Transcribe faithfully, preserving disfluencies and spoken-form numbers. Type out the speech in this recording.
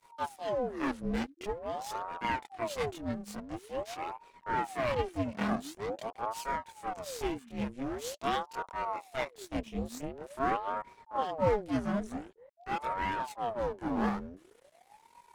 If you have victories and presentiments in the future, or for anything else that can concern for the safety of your state or effects that you see before you, I will give over. The days will go on.